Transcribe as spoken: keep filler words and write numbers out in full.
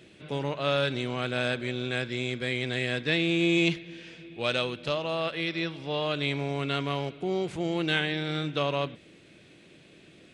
القرآن ولا بالذي بين يديه ولو ترى إذ الظالمون موقوفون عند ربهم